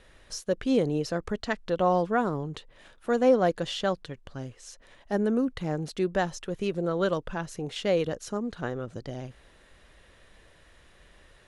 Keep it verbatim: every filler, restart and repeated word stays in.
The peonies are protected all round, for they like a sheltered place, and the moutans do best with even a little passing shade at some time of the day.